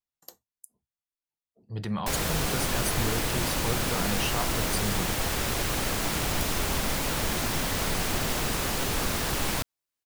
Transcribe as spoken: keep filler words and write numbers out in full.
Mit dem Ausbruch des Ersten Weltkriegs folgte eine scharfe Zäsur.